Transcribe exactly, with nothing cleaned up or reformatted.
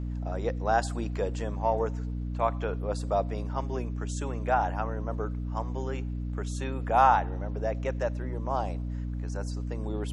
Uh, yet last week, uh, Jim Hallworth talked to us about being humbly pursuing God. How many remember humbly pursue God? Remember that? Get that through your mind, because that's the thing we were